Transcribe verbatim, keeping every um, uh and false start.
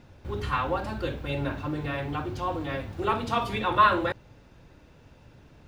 กูถามว่าถ้าเกิดเป็นอ่ะทำยังไงมึงรับผิดชอบยังไงมึงรับผิดชอบชีวิตอาม่ามึงไหม